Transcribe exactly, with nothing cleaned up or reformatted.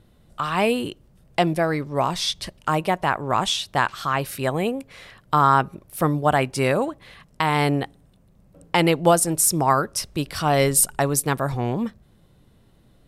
I am very rushed. I get that rush, that high feeling uh, from what I do. And and it wasn't smart because I was never home.